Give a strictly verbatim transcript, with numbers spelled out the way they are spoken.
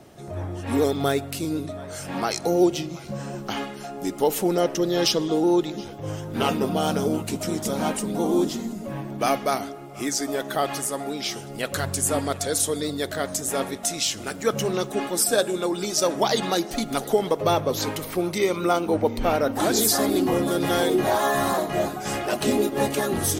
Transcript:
You are my king, my O G. Vipofu na tuonyesha lodi, na ndo maana ukituita hatungoji. Baba, hizi nyakati za mwisho, nyakati za mateso ni nyakati za vitisho. Najua tunakukosea, unauliza why my people. Na kuomba Baba usitufungie mlango wa paradise. Kanisa ni mwana naendaga, lakini peke yangu